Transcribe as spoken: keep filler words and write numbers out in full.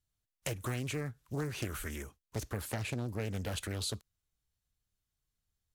At Grainger, we're here for you with professional-grade industrial support.